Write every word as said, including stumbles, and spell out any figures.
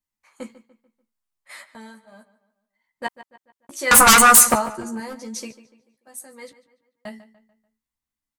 Aham. Tinha as fotos, né, de antiga com essa mesma